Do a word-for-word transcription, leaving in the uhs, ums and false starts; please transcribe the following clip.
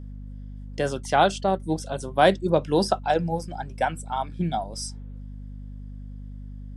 Der Sozialstaat wuchs also weit über bloße Almosen an die ganz Armen hinaus.